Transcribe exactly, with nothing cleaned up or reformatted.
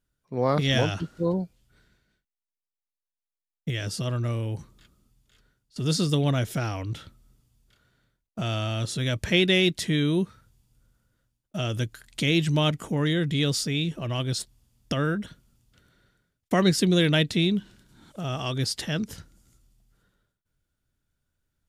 last yeah. month or so. Yeah, so I don't know. So this is the one I found. Uh, so we got Payday two, uh, the Gauge Mod Courier D L C on August third. Farming Simulator nineteen, uh, August tenth.